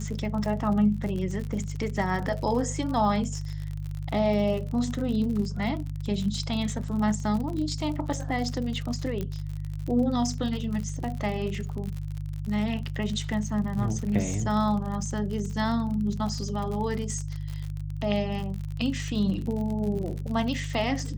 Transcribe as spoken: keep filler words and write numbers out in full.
você quer contratar uma empresa terceirizada ou se nós é, construímos, né? Que a gente tem essa formação, a gente tem a capacidade também de construir o nosso planejamento estratégico, né? Para a gente pensar na nossa okay. missão, na nossa visão, nos nossos valores. É, enfim, o, o manifesto